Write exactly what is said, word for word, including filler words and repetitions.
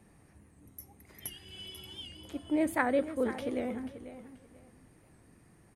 कितने सारे फूल खिले हैं।